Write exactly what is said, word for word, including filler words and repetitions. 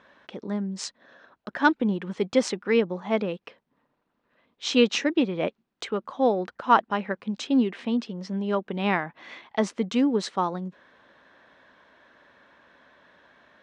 limbs, accompanied with a disagreeable headache. She attributed it to a cold caught by her continued faintings in the open air as the dew was falling.